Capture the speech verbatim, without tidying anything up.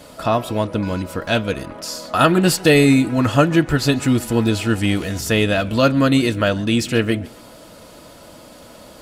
Cops want the money for evidence. I'm gonna stay one hundred percent truthful in this review and say that Blood Money is my least favorite